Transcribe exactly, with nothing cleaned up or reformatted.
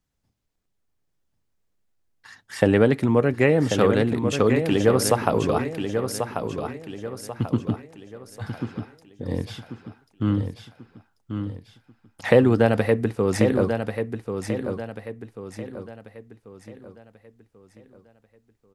خلي بالك المرة الجاية مش خلي هقولها بالك لك المرة مش هقول لك الجاية مش الإجابة هقولها الصح لك أول مش هقول لك واحدة. الإجابة الصح أول واحدة. الإجابة الصح أول واحدة. الإجابة الصح أول واحدة. ماشي. مم. ماشي. مم. حلو، ده أنا بحب الفوازير حلو، ده أوي. أنا بحب الفوازير حلو، ده أوي. أنا بحب الفوازير حلو، ده أنا بحب الفوازير حلو، ده أنا بحب الفوازير حلو، ده أنا بحب الفوازير